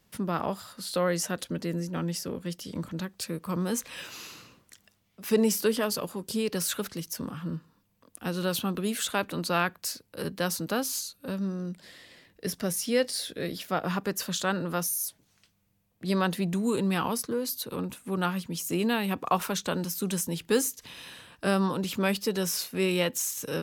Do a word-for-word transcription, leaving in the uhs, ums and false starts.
offenbar auch Storys hat, mit denen sie noch nicht so richtig in Kontakt gekommen ist, finde ich es durchaus auch okay, das schriftlich zu machen. Also, dass man einen Brief schreibt und sagt, äh, das und das ähm, ist passiert. Ich habe jetzt verstanden, was jemand wie du in mir auslöst und wonach ich mich sehne. Ich habe auch verstanden, dass du das nicht bist. Ähm, und ich möchte, dass wir jetzt äh,